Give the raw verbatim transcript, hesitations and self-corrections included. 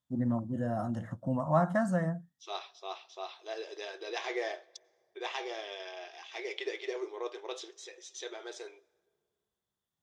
واللي موجودة عند الحكومة وهكذا يعني. صح، صح، صح. لا، لأ، ده ده ده حاجة ده حاجة حاجة كده أكيد أوي. الإمارات الإمارات س س سابقة مثلًا